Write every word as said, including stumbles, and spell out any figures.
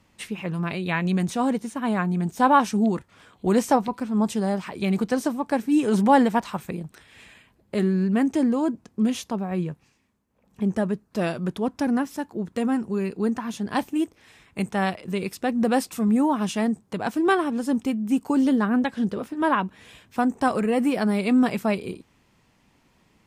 في حلو مع يعني من شهر تسعة، يعني من سبع شهور ولسه بفكر في الماتش ده. يعني كنت لسه بفكر فيه الاسبوع اللي فات حرفيا. المنتل لود مش طبيعيه. انت بت بتوتر نفسك وبتمن و... وانت عشان اثليت انت they expect the best from you عشان تبقى في الملعب، لازم تدي كل اللي عندك عشان تبقى في الملعب. فانت already انا يا اما if I